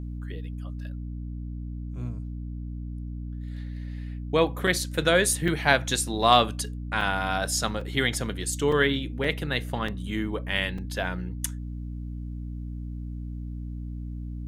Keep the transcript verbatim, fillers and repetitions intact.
creating content. Mm. Well, Chris, for those who have just loved uh, some hearing some of your story, where can they find you and um,